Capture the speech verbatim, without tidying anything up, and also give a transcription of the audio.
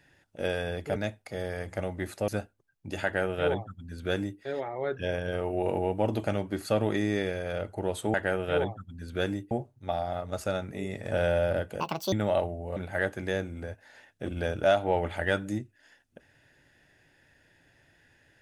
آه، كان هناك آه، كانوا بيفطروا. دي حاجة اوعى غريبة بالنسبة لي. اوعى ودي. آه، و- وبرضه كانوا بيفطروا ايه، آه، كرواسون. حاجة اوعى. غريبة بالنسبة لي، مع مثلا ايه آه، كابتشينو او من الحاجات اللي هي ال- ال- القهوة والحاجات دي.